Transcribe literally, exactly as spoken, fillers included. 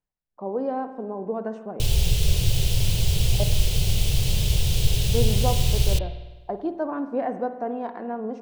قوية في الموضوع ده شوية. بالضبط كده. أكيد طبعًا في أسباب تانية أنا مش